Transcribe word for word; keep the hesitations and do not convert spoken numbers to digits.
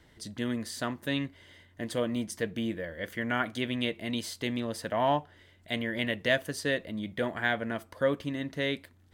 It's doing something, and so it needs to be there. If you're not giving it any stimulus at all, and you're in a deficit and you don't have enough protein intake,